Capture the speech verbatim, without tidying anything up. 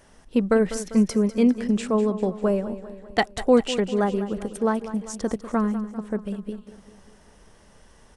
He burst into an uncontrollable wail that tortured Letty with its likeness to the crying of her baby.